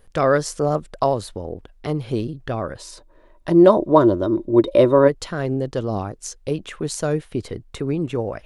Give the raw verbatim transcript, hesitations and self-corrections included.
Doris loved Oswald, and he Doris, and not one of them would ever attain the delights each was so fitted to enjoy.